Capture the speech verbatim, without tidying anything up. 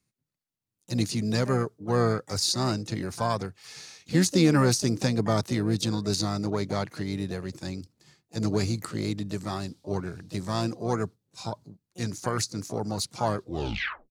And if you never were a son to your father, here's the interesting thing about the original design, the way God created everything and the way he created divine order. Divine order in first and foremost part was